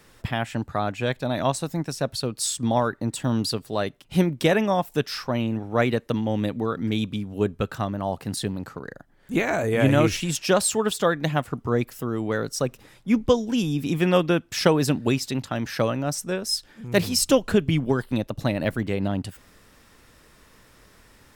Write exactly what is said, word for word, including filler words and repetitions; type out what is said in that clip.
passion project. And I also think this episode's smart in terms of like him getting off the train right at the moment where it maybe would become an all-consuming career. Yeah, yeah. You know, he's... she's just sort of starting to have her breakthrough where it's like, you believe, even though the show isn't wasting time showing us this, mm. that he still could be working at the plant every day, nine to five.